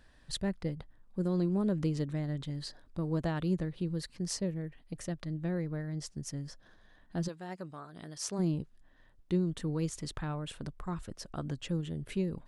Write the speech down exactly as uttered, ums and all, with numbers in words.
Respected, with only one of these advantages, but without either he was considered, except in very rare instances, as a vagabond and a slave, doomed to waste his powers for the profits of the chosen few.